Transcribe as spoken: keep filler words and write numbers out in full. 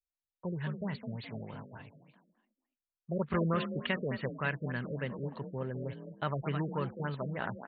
Oli hän väsymäisen vai? Morbrunnos kätensä kartanan oven ulkopuolelle, avasi lukon salvan ja astui.